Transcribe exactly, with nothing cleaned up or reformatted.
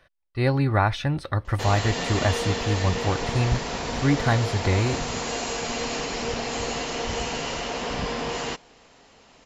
Daily rations are provided to S C P one fourteen three times a day